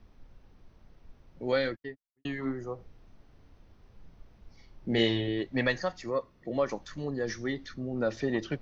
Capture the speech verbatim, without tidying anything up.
Ouais, ok. Oui, oui, oui, je vois. Mais, mais Minecraft, tu vois, pour moi, genre, tout le monde y a joué, tout le monde a fait les trucs.